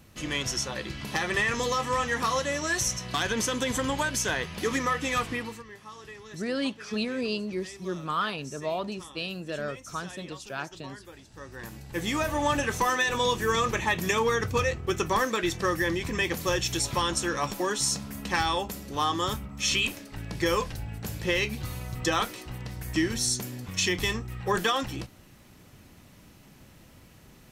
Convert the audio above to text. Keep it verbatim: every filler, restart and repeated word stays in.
Humane Society. Have an animal lover on your holiday list? Buy them something from the website. You'll be marking off people from your holiday list. Really clearing your your mind of all these things that are constant distractions. Have you ever wanted a farm animal of your own but had nowhere to put it? With the Barn Buddies program, you can make a pledge to sponsor a horse, cow, llama, sheep, goat, pig, duck, goose, chicken, or donkey.